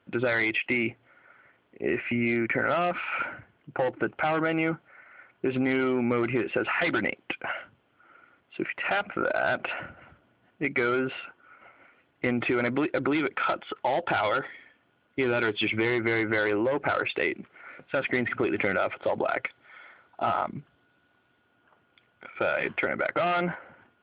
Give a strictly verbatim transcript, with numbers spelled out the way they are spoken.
Desire H D. If you turn it off, pull up the power menu, there's a new mode here that says Hibernate. So if you tap that, it goes into, and I, be I believe it cuts all power, either that or it's just very, very, very low power state. So that screen's completely turned off, it's all black. Um, if I turn it back on,